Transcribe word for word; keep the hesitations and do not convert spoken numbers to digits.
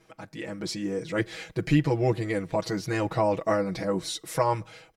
at the embassy is, right? The people working in what is now called Ireland House from